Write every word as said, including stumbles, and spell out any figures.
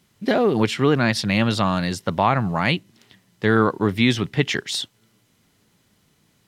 Though, what's really nice on Amazon is the bottom right, there are reviews with pictures.